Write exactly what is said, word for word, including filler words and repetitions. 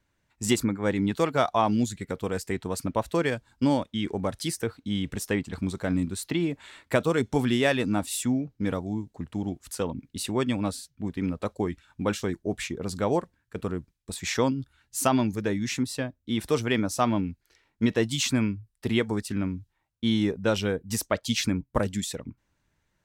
Здесь мы говорим не только о музыке, которая стоит у вас на повторе, но и об артистах и представителях музыкальной индустрии, которые повлияли на всю мировую культуру в целом. И сегодня у нас будет именно такой большой общий разговор, который посвящен самым выдающимся и в то же время самым методичным, требовательным и даже деспотичным продюсерам.